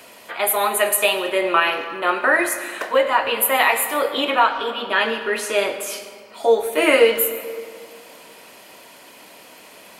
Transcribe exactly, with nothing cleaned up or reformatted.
as long as I'm staying within my numbers. With that being said, I still eat about eighty, ninety percent whole foods,